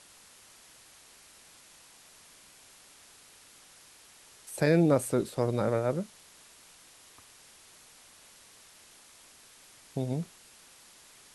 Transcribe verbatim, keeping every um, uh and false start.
Senin nasıl sorunlar var abi? Hı hı.